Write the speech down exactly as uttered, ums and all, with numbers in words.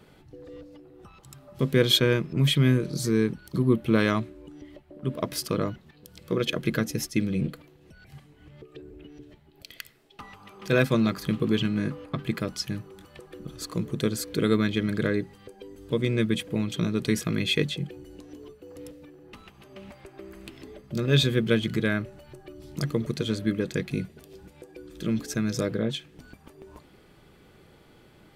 Po pierwsze, musimy z Google Play'a lub App Store'a pobrać aplikację Steam Link. Telefon, na którym pobierzemy aplikację, oraz komputer, z którego będziemy grali, powinny być połączone do tej samej sieci. Należy wybrać grę na komputerze z biblioteki, w którą chcemy zagrać.